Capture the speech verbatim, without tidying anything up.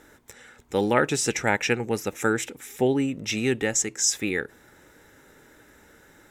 The largest attraction was the first fully geodesic sphere.